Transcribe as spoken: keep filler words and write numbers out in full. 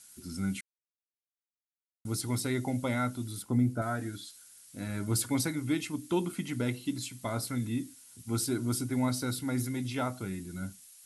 né? Você consegue acompanhar todos os comentários, é, você consegue ver, tipo, todo o feedback que eles te passam ali, você, você tem um acesso mais imediato a ele, né?